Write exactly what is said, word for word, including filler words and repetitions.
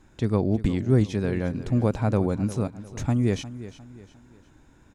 这个无比睿智的人通过他的文字穿越